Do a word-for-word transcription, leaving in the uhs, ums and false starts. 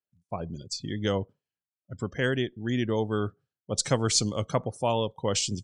five minutes. Here you go. I prepared it, read it over. Let's cover some a couple follow-up questions